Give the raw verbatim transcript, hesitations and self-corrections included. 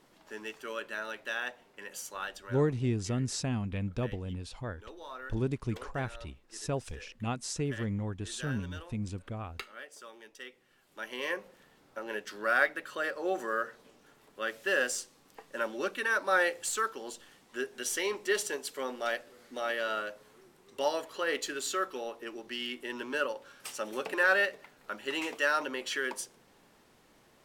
Then they throw it down like that, and it slides around. Lord, he is unsound and double in his heart, no water, politically crafty, down, selfish, not savoring okay. nor discerning the things of God. All right, so I'm going to take my hand, I'm going to drag the clay over like this, and I'm looking at my circles, the, the same distance from my, my uh, ball of clay to the circle, it will be in the middle. So I'm looking at it, I'm hitting it down to make sure it's